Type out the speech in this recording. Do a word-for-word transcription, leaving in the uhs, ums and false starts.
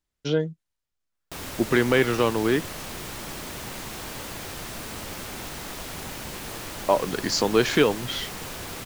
O primeiro John Wick. Oh, isso são dois filmes.